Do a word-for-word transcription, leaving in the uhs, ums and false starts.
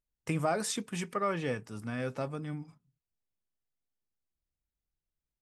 Tem vários tipos de projetos, né? Eu tava em um.